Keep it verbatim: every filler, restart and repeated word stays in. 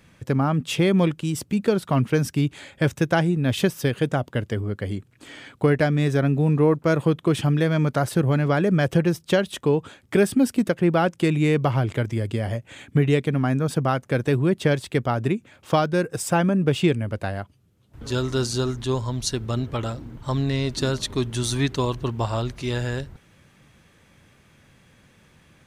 तमाम छः मुल्की स्पीकर्स कॉन्फ्रेंस की इफ्तिताही नशिस्त से खिताब करते हुए कही। कोयटा में जरंगून रोड पर खुदकुश हमले में मुतासर होने वाले मेथोडिस्ट चर्च को क्रिसमस की तकरीबात के लिए बहाल कर दिया गया है। मीडिया के नुमाइंदों से बात करते हुए चर्च के पादरी फादर साइमन बशीर ने बताया, जल्द अज जल्द जो हमसे बन पड़ा, हमने चर्च को जुज़वी तौर पर बहाल किया है।